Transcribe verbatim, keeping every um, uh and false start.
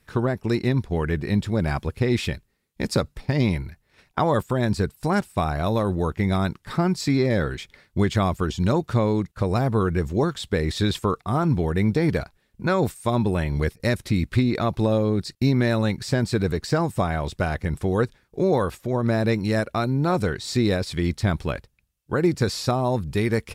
correctly imported into an application. It's a pain. Our friends at Flatfile are working on Concierge, which offers no-code, collaborative workspaces for onboarding data. No fumbling with F T P uploads, emailing sensitive Excel files back and forth, or formatting yet another C S V template. Ready to solve data